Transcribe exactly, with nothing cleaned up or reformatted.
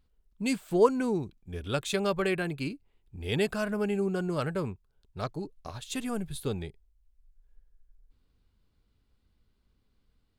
నీ ఫోన్ను నిర్లక్ష్యంగా పడేయడానికి నేనే కారణమని నువ్వు నన్ను అనడం నాకు ఆశ్చర్యమనిపిస్తోంది.